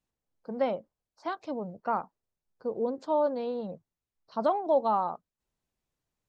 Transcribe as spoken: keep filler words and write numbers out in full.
근데 생각해보니까 그 온천이 자전거가